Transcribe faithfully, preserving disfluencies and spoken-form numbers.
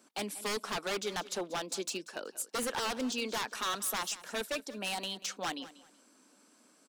and full coverage in up to one to two coats. Visit olive and june dot com slash perfect manny twenty.